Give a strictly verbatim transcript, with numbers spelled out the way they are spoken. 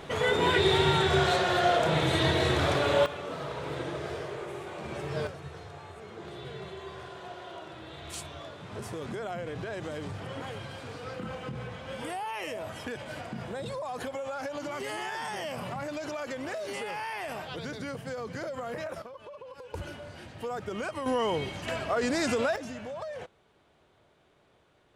It feels good out here today, baby. Yeah! Man, you all coming out here looking like yeah. a ninja. Out here looking like a ninja. Yeah! But this dude feel good right here. For like the living room. All you need is a lazy boy.